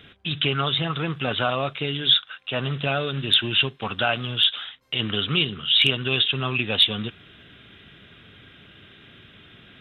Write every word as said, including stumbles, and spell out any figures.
y que no se han reemplazado aquellos que han entrado en desuso por daños en los mismos, siendo esto una obligación de